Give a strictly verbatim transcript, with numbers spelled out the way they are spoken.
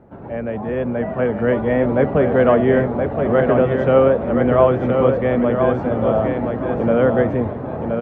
And they did, and they played a great game, and they played great all year. They played the record doesn't show it. I mean, they're always in a close game like this, and uh, you know, they're a great team.